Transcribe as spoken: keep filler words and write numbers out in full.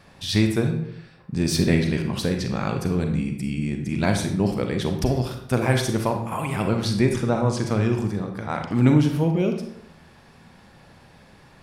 zitten. De cd's liggen nog steeds in mijn auto en die, die, die luister ik nog wel eens om toch te luisteren van, oh ja, hoe hebben ze dit gedaan? Dat zit wel heel goed in elkaar. We noemen ze een voorbeeld?